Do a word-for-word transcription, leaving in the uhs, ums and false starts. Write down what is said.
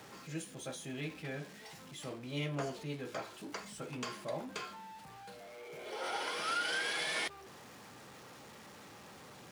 juste pour s'assurer qu'il soit bien monté de partout, qu'il soit uniforme.